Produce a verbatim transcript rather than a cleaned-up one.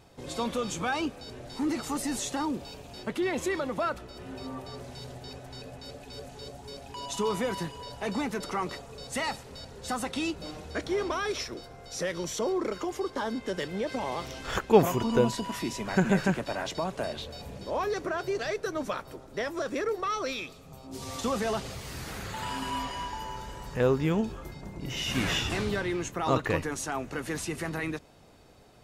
Estão todos bem? Onde é que vocês estão? Aqui em cima, novato! Estou a ver-te. Aguenta-te, Kronk. Zeph, estás aqui? Aqui embaixo. Segue o som reconfortante da minha voz. Reconfortante? Procura uma superfície magnética para as botas. Olha para a direita, novato. Deve haver uma ali. Estou a vê-la. L um e X. É melhor irmos para a aula okay. de contenção para ver se a Vendra ainda...